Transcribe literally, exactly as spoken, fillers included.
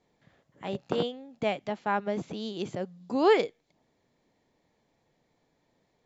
I think that the pharmacy is a good